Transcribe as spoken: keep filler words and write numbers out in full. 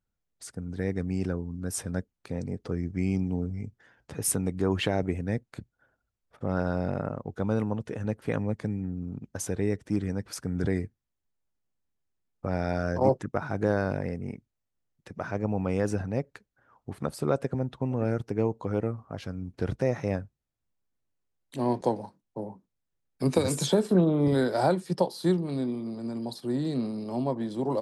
اسكندرية جميلة والناس هناك يعني طيبين، وتحس ان الجو شعبي هناك. ف... وكمان المناطق هناك في اماكن اثرية كتير هناك في اسكندرية. فدي اه بتبقى حاجة يعني تبقى حاجة مميزة هناك. وفي نفس الوقت كمان تكون غيرت جو القاهرة عشان ترتاح يعني. اه طبعا طبعا. انت انت بس شايف ال- هل في تقصير من ال- من المصريين ان هم بيزوروا